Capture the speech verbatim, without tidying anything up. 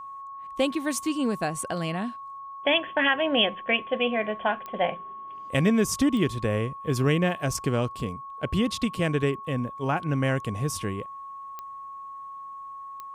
Thank you for speaking with us, Elena. Thanks for having me. It's great to be here to talk today. And in the studio today is Reina Esquivel King, a P H D candidate in Latin American history